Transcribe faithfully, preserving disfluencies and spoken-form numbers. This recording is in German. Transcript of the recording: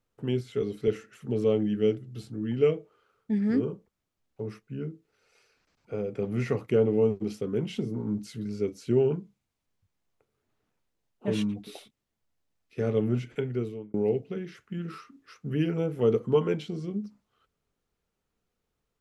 mäßig. Also vielleicht, ich würde mal sagen, die Welt wird ein bisschen realer, Mhm. ne, vom Spiel. Äh, dann würde ich auch gerne wollen, dass da Menschen sind und Zivilisation. Ja, stimmt. Und ja, dann würde ich entweder so ein Roleplay-Spiel sch- wählen, halt, weil da immer Menschen sind.